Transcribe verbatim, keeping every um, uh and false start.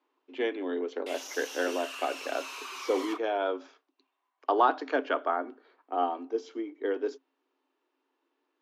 January was our last our last podcast, so we have a lot to catch up on. Um, this week or this